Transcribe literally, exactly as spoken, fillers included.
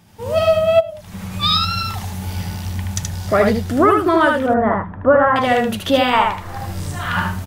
I just broke my leg on that, but I don't care.